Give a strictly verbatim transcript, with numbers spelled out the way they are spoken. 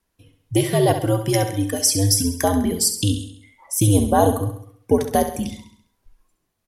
Deja la propia aplicación sin cambios y, sin embargo, portátil.